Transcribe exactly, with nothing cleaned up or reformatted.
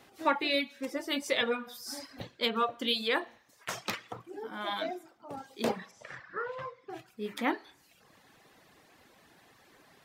forty-eight pieces. It's above above three year. Uh, yes, you can